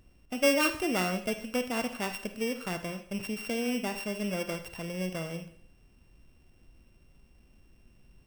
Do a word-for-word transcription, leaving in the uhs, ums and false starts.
As they walked along, they could look out across the blue harbor and see sailing vessels and rowboats coming and going.